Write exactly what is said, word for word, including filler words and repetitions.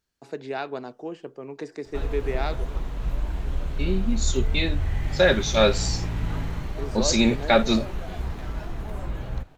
de água na coxa pra eu nunca esquecer de beber água. Que isso? Que... Sério, Chaz? O significado... Né?